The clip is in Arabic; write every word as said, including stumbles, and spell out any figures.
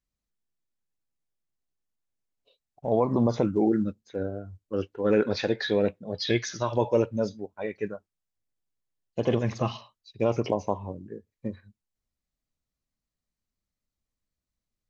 هو برضه المثل بيقول ما ت... ولا ت- ولا ما تشاركش ولا ما تشاركش صاحبك ولا تناسبه حاجة كده. ده تقريبا صح، عشان كده هتطلع صح ولا ايه؟